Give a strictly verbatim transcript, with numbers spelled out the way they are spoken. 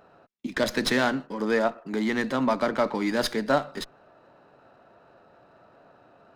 Ikastetxean, ordea, gehienetan bakarkako idazketa